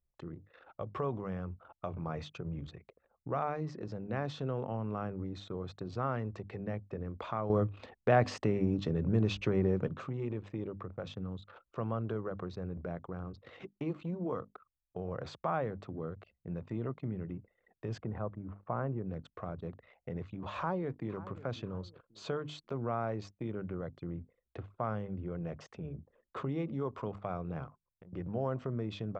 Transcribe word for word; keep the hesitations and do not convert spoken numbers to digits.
three, a program of Maestra Music. RISE is a national online resource designed to connect and empower backstage and administrative and creative theater professionals from underrepresented backgrounds. If you work or aspire to work in the theater community, this can help you find your next project. And if you hire theater professionals, search the RISE Theater Directory to find your next team. Create your profile now and get more information by